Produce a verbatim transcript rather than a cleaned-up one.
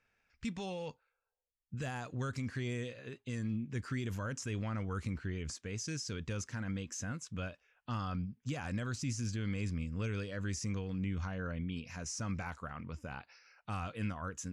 people that work in create in the creative arts, they want to work in creative spaces. So it does kind of make sense. But um, yeah, it never ceases to amaze me. And literally every single new hire I meet has some background with that uh, in the arts